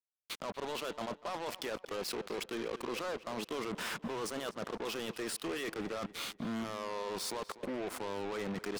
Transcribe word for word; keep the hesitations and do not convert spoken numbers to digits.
продолжать там от Павловки, от всего того, что ее окружает. Там же тоже было занятное продолжение этой истории, когда э, Сладков, военный корреспондент,